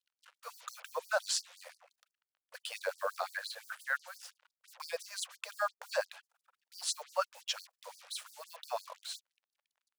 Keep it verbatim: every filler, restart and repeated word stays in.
the food of a medicine man. The key never is interfered with, when it is we get our bread. Also mutton chop bones for little dogs.